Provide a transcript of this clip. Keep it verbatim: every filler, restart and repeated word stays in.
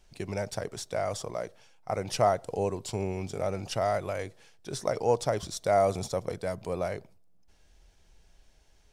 give me that type of style. So, like, I done tried the auto-tunes, and I done tried, like, just, like, all types of styles and stuff like that. But, like,